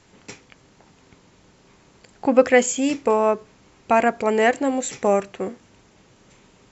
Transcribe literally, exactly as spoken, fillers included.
кубок россии по парапланерному спорту